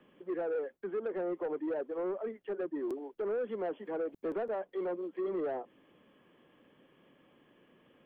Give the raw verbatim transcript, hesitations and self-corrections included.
ပြည်ထားတဲ့စစ်စစ်လက်ခံရေးကော်မတီကကျွန်တော်တို့အဲ့ဒီအချက်လက်တွေကိုကျွန်တော်တို့ရှိမှရှိထားတဲ့ဒေသကအင်အားစုစည်းနေရ